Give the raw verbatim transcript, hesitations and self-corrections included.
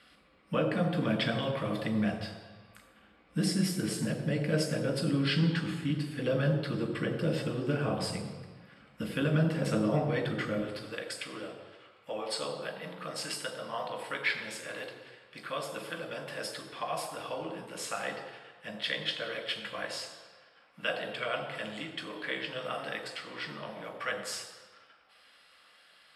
Welcome to my channel Crafting Matt. This is the Snapmaker standard solution to feed filament to the printer through the housing. The filament has a long way to travel to the extruder. Also, an inconsistent amount of friction is added because the filament has to pass the hole in the side and change direction twice. That in turn can lead to occasional under extrusion on your prints.